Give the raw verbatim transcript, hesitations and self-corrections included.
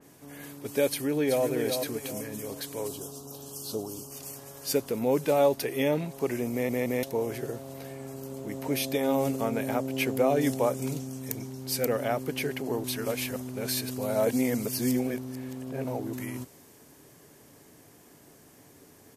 But that's really all there is to it to manual exposure. So we set the mode dial to M, put it in manual exposure. We push down on the aperture value button and set our aperture to where we start to That's just why I need to zoom it and all will be.